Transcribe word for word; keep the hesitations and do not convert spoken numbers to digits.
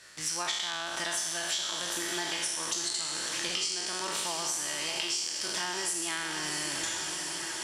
zwłaszcza teraz we wszechobecnych mediach społecznościowych, jakieś metamorfozy, jakieś totalne zmiany.